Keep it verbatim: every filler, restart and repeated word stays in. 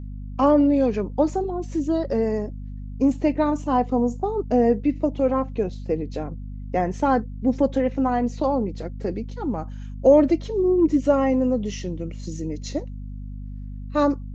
Anlıyorum. O zaman size e, Instagram sayfamızdan e, bir fotoğraf göstereceğim. Yani sadece bu fotoğrafın aynısı olmayacak tabii ki ama oradaki mum dizaynını düşündüm sizin için. Hem